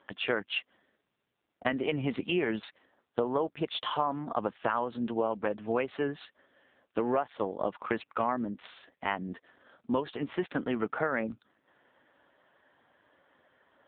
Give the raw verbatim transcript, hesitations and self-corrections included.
a church, and in his ears the low-pitched hum of a thousand well-bred voices, the rustle of crisp garments, and, most insistently recurring,